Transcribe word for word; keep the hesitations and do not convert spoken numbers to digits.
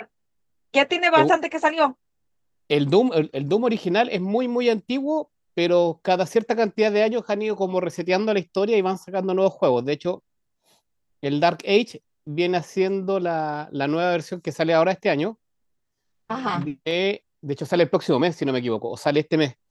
Ya tiene bastante que salió. El Doom, el, el Doom original es muy, muy antiguo, pero cada cierta cantidad de años han ido como reseteando la historia y van sacando nuevos juegos. De hecho, el Dark Age viene haciendo la, la nueva versión que sale ahora este año. Ajá. De, de hecho, sale el próximo mes, si no me equivoco, o sale este mes.